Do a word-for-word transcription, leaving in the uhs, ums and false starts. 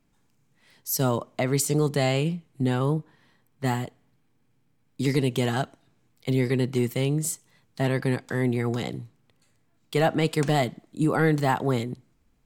So every single day, know that you're going to get up and you're going to do things that are going to earn your win. Get up, make your bed. You earned that win.